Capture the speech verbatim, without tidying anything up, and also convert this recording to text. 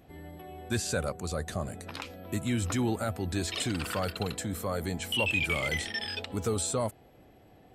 This setup was iconic. It used dual Apple Disk two five point two five inch floppy drives with those soft